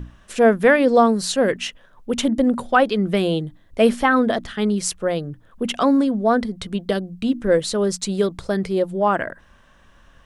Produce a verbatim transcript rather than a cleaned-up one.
After a very long search, which had been quite in vain, they found a tiny spring, which only wanted to be dug deeper so as to yield plenty of water.